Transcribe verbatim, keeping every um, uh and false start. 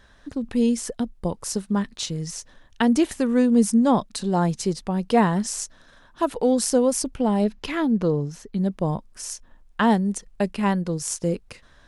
Piece a box of matches, and if the room is not lighted by gas, have also a supply of candles in a box and a candlestick.